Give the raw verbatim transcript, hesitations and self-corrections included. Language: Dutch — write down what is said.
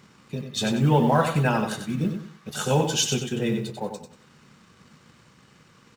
Er zijn nu al marginale gebieden met grote structurele tekorten.